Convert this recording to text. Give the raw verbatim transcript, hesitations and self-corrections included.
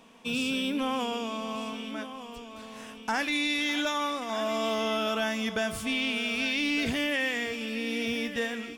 علی لا ریب فیه دل